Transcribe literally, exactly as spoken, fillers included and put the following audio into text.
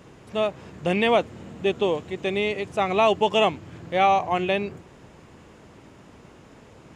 धन्यवाद देतो की त्यांनी एक चांगला उपक्रम या ऑनलाईन